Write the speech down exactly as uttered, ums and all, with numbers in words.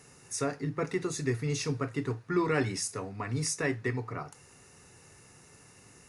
Il partito si definisce un partito pluralista, umanista e democratico.